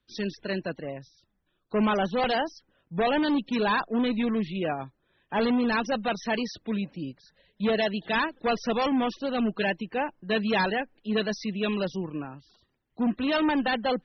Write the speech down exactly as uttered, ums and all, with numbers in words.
cent trenta-tres. Com aleshores, volen aniquilar una ideologia, eliminar els adversaris polítics i eradicar qualsevol mostra democràtica de diàleg i de decidir amb les urnes. Complir el mandat del